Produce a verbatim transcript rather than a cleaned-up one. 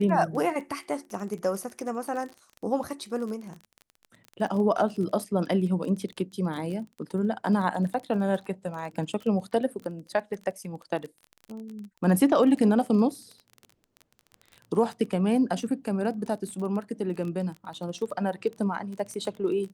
فكرة فين؟ وقعت تحت عند الدواسات كده مثلًا وهو ما خدش باله منها. لأ هو أصل أصلًا قال لي: "هو أنتِ ركبتِ معايا؟" قُلت له: "لأ أنا ع أنا فاكرة إن أنا ركبت معاه، كان شكله مختلف وكان شكل التاكسي مختلف." إمم. ما أنا نسيت أقول لِك إن أنا في النُص رُحت كمان أشوف الكاميرات بتاعة السوبر ماركت اللي جنبنا، عشان أشوف أنا ركبت مع أنهي تاكسي شكله إيه.